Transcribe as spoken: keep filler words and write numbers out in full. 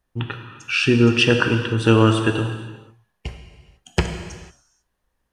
She will check into the hospital.